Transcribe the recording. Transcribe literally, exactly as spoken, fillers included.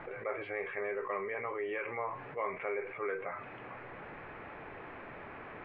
gracias al ingeniero colombiano Guillermo González Zuleta.